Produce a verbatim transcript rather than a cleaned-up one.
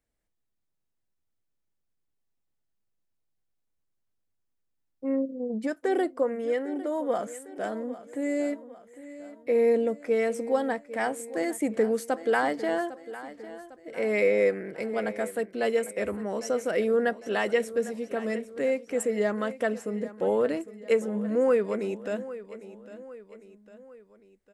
Mm, Yo te recomiendo bastante eh, lo que es Guanacaste, si te gusta playa. Em, en Guanacaste hay playas hermosas. Hay una playa específicamente que se llama Calzón de Pobre. Es muy bonita.